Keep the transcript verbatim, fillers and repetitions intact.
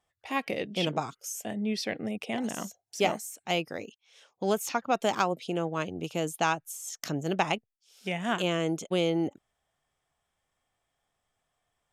package. In a box. And you certainly can yes. now. So. Yes, I agree. Well, let's talk about the Alapino wine because that's comes in a bag. Yeah. And when